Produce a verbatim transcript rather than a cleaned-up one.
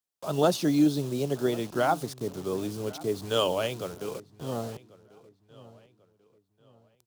Unless you're using the integrated graphics capabilities, in which case, no, I ain't going to do it. Right.